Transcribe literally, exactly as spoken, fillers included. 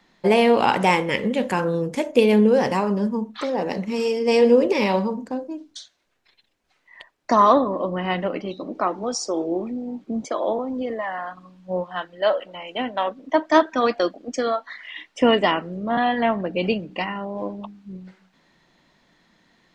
Leo ở Đà Nẵng rồi còn thích đi leo núi ở đâu nữa không? Tức là bạn hay leo núi nào không? Có cái Có, ở ngoài Hà Nội thì cũng có một số chỗ như là Hồ Hàm Lợi này, nhưng mà nó cũng thấp thấp thôi, tớ cũng chưa chưa dám ờ, leo mấy cái đỉnh cao